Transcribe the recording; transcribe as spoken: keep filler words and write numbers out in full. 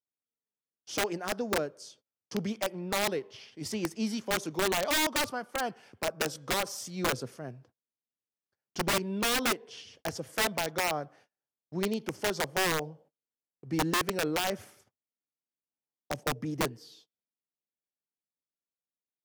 So in other words, to be acknowledged. You see, it's easy for us to go like, oh, God's my friend. But does God see you as a friend? To be acknowledged as a friend by God, we need to first of all be living a life of obedience.